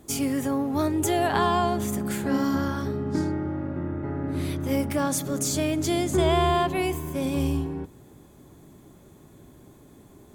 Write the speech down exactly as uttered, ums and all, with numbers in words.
To the wonder of the cross, the gospel changes everything.